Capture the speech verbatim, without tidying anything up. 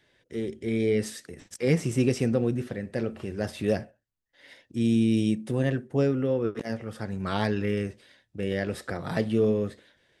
eh, es, es, es y sigue siendo muy diferente a lo que es la ciudad. Y tú en el pueblo veías los animales, veías los caballos,